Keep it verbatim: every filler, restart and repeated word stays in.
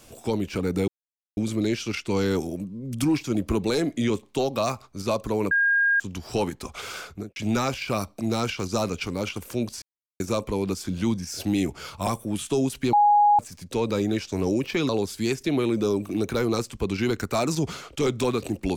komičare da je uzme nešto što je društveni problem i od toga zapravo na duhovito. Znači naša, naša zadaća, naša funkcija je zapravo da se ljudi smiju. A ako uz to uspijemo to da i nešto nauče ili da osvijestimo ili da na kraju nastupa dožive katarzu, to je dodatni plus.